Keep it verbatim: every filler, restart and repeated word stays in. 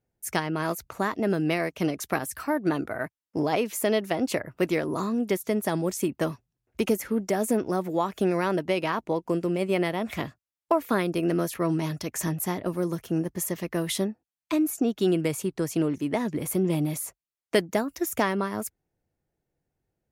SkyMiles Platinum American Express card member, life's an adventure with your long-distance amorcito. Because who doesn't love walking around the Big Apple con tu media naranja? Or finding the most romantic sunset overlooking the Pacific Ocean? And sneaking in besitos inolvidables in Venice. The Delta SkyMiles